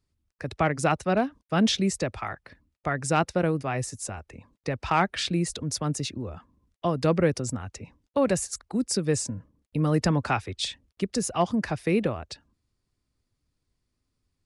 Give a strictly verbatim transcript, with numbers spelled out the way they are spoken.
Kad Park Satwara? Wann schließt der Park? Park Satwara u dvadeset sati. Der Park schließt um zwanzig Uhr. Oh, dobro je to znati. Oh, das ist gut zu wissen. Ima li tamo kafić? Gibt es auch ein Café dort?